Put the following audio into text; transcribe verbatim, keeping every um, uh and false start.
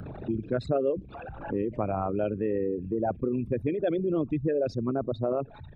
Casado eh, para hablar de, de la pronunciación y también de una noticia de la semana pasada